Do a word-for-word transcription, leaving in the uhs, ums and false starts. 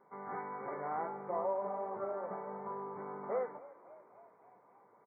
When I saw the first